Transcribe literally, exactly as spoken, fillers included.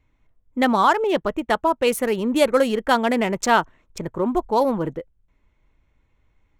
நம்ம ஆர்மிய பத்தி தப்பா பேசுற இந்தியர்களும் இருக்காங்கன்னு நெனச்சா எனக்கு ரொம்ப கோவம் வருது.